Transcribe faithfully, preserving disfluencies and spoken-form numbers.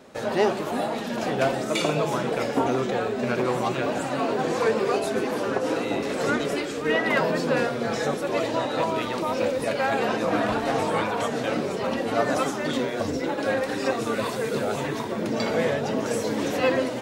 Creo que fue. Sí, la está poniendo Mónica, algo que tiene arriba un ángel.